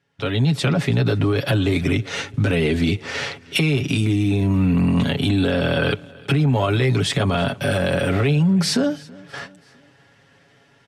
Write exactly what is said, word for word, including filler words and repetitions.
Dall'inizio alla fine da due allegri brevi e il, il primo allegro si chiama uh, Rings